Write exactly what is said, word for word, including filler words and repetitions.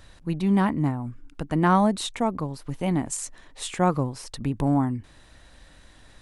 We do not know, but the knowledge struggles within us, struggles to be born.